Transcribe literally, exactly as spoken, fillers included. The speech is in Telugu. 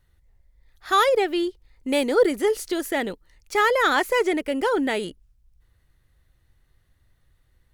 హాయ్ రవి, నేను రిజల్ట్స్ చూశాను, చాలా ఆశాజనకంగా ఉన్నాయి.